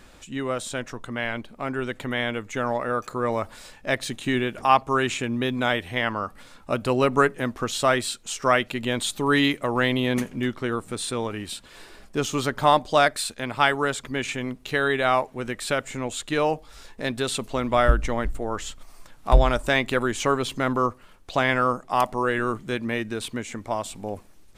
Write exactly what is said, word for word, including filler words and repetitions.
U S Central Command, under the command of General Eric Kurilla, executed Operation Midnight Hammer, a deliberate and precise strike against three Iranian nuclear facilities. This was a complex and high-risk mission carried out with exceptional skill and discipline by our joint force. I want to thank every service member, planner, operator that made this mission possible.